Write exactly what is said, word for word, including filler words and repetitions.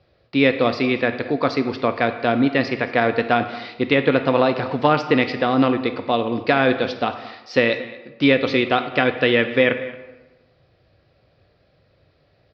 tietoa siitä, että kuka sivustoa käyttää, miten sitä käytetään, ja tietyllä tavalla ikään kuin vastineeksi sitä analytiikkapalvelun käytöstä se tieto siitä käyttäjien verkkoon